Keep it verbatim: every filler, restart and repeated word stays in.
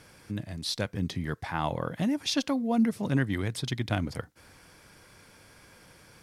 and step into your power. And it was just a wonderful interview. We had such a good time with her.